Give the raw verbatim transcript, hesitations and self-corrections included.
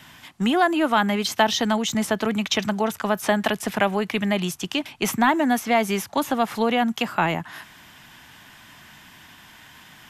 Милан Йованович, старший научный сотрудник Черногорского центра цифровой криминалистики. И с нами на связи из Косово Флориан Кехая.